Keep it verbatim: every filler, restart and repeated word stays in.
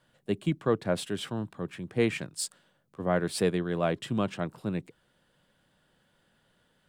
They keep protesters from approaching patients. Providers say they rely too much on clinic